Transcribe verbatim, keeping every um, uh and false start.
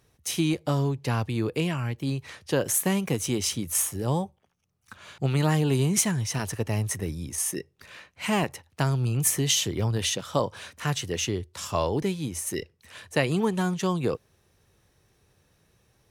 T O W A R D 这三个介系词哦。我们来联想一下这个单字的意思。 Head 当名词使用的时候，它指的是头的意思。在英文当中有